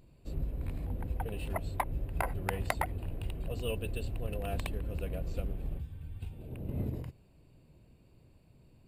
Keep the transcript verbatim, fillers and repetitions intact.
finishers of the race. I was a little bit disappointed last year because I got seventh.